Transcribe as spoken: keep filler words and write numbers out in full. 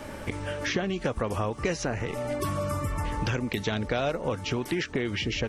शनि का प्रभाव कैसा है? धर्म के जानकार और ज्योतिष के विशेषज्ञ